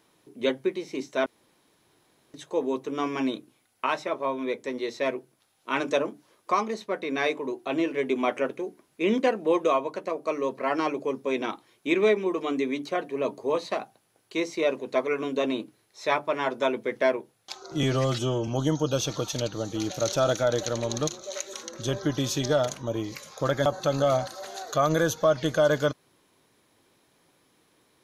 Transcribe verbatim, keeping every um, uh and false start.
ZPTC స్థానం తెచ్చుకోబోతున్నామని ఆశాభావం వ్యక్తం చేశారు. అనంతరం కాంగ్రెస్ పార్టీ నాయకుడు అనిల్ రెడ్డి మాట్లాడుతూ ఇంటర్ బోర్డు అవకతవకల్లో ప్రాణాలు కోల్పోయిన ఇరవై మూడు మంది విద్యార్థుల ఘోష కేసీఆర్కు తగలనుందని శాపనార్థాలు పెట్టారు. ఈరోజు ముగింపు దశకు వచ్చినటువంటి ఈ ప్రచార కార్యక్రమంలో జడ్పీటీసీగా మరి కొడక వ్యాప్తంగా కాంగ్రెస్ పార్టీ కార్యకర్త